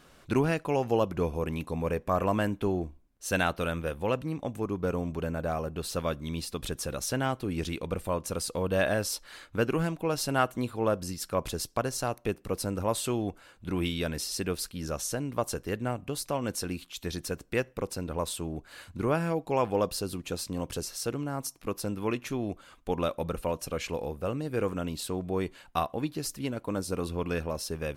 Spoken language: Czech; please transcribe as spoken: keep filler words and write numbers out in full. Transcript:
Druhé kolo voleb do horní komory parlamentu. Senátorem ve volebním obvodu Beroun bude nadále dosavadní místopředseda Senátu Jiří Oberfalzer z O D S. Ve druhém kole senátních voleb získal přes padesát pět procent hlasů. Druhý Janis Sidovský za S E N dvacet jedna dostal necelých čtyřicet pět procent hlasů. Druhého kola voleb se zúčastnilo přes sedmnáct procent voličů. Podle Oberfalzera šlo o velmi vyrovnaný souboj a o vítězství nakonec rozhodly hlasy ve